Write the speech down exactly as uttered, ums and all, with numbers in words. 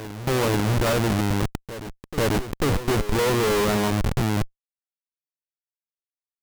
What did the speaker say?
boy driving that is pushed this roller around.